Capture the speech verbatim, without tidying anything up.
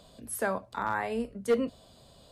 So I didn't